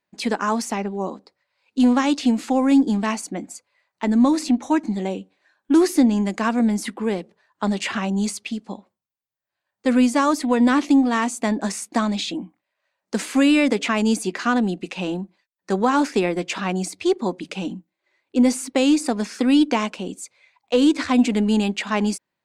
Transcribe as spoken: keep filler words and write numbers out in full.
to the outside world, inviting foreign investments, and most importantly, loosening the government's grip on the Chinese people. The results were nothing less than astonishing. The freer the Chinese economy became, the wealthier the Chinese people became. In the space of three decades, eight hundred million Chinese